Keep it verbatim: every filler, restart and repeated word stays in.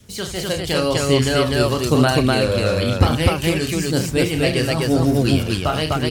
Sur cette facture, c'est l'heure de votre mag. Il paraît que le dix-neuf mai, les magasins vont ouvrir. Il paraît que